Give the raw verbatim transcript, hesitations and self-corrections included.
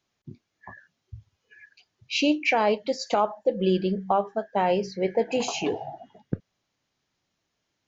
She tried to stop the bleeding of her thighs with a tissue.